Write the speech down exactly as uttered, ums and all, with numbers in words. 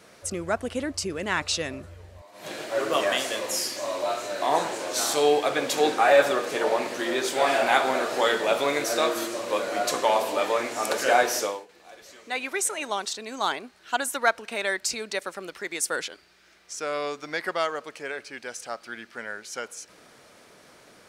It's new Replicator two in action. What about maintenance? Um, so I've been told I have the Replicator one, the previous one, and that one required leveling and stuff, but we took off leveling on this guy, so. Now you recently launched a new line. How does the Replicator two differ from the previous version? So the MakerBot Replicator two desktop three D printer sets